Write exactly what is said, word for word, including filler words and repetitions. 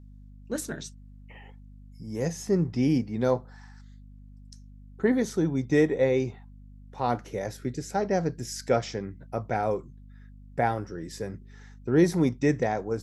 listeners. Yes, indeed. You know, previously we did a podcast. We decided to have a discussion about boundaries. And the reason we did that was